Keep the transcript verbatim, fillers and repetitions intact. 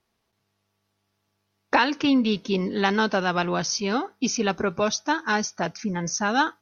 Cal que indiquin la nota d'avaluació i si la proposta ha estat finançada